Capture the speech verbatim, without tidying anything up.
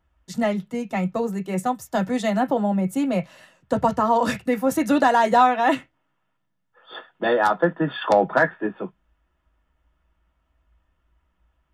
originalité quand ils te posent des questions. Puis c'est un peu gênant pour mon métier, mais t'as pas tort. Des fois, c'est dur d'aller ailleurs, hein? Ben, en fait, je comprends que c'est sur